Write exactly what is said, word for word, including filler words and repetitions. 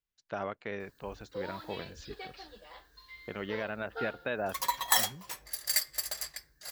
gustaba que todos estuvieran jovencitos, que no llegaran a cierta edad. Ujú.